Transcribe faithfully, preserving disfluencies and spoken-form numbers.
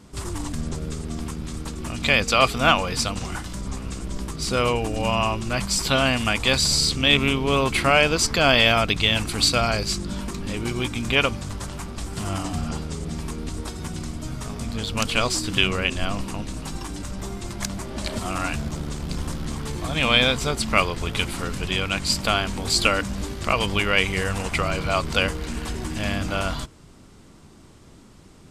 Okay, it's off in that way somewhere. So, um, next time, I guess maybe we'll try this guy out again for size. Maybe we can get him. Uh, I don't think there's much else to do right now. Oh. Alright. Well, anyway, that's, that's probably good for a video. Next time, we'll start probably right here, and we'll drive out there. And, uh...